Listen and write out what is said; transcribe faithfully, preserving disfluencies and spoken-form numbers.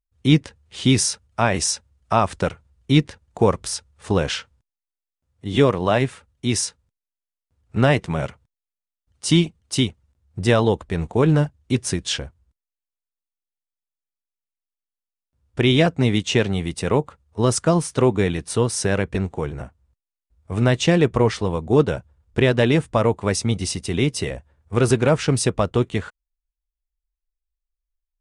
It, his, eyes, after, it, corpse, flash. Your life is nightmare. Ти, ти. Діалог Пінкольна і Цитше. Приятный вечерний ветерок ласкал строгое лицо сэра Пинкольна. В начале прошлого года, преодолев порог восьмидесятилетия, в разыгравшемся потоке